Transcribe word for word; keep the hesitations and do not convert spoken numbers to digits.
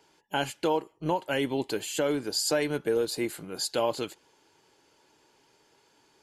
Ashdod not able to show the same ability from the start of